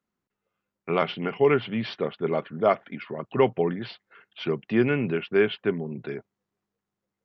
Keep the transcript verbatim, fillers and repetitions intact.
Las mejores vistas de la ciudad y su acrópolis se obtienen desde este monte.